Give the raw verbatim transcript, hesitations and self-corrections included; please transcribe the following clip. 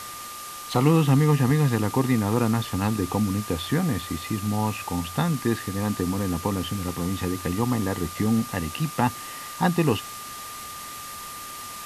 Saludos amigos y amigas de la Coordinadora Nacional de Comunicaciones. Y sismos constantes generan temor en la población de la provincia de Caylloma, en la región Arequipa, ante los